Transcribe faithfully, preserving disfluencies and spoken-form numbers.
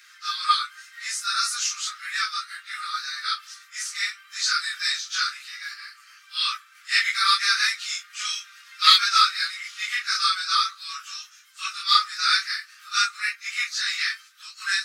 और इस तरह से सोशल मीडिया पर एक्टिव रहा जाएगा, इसके दिशा निर्देश जारी किए गए हैं। और ये भी कहा गया है कि जो दावेदार यानी कि टिकट का दावेदार और जो वर्तमान विधायक है, अगर उन्हें टिकट चाहिए तो उन्हें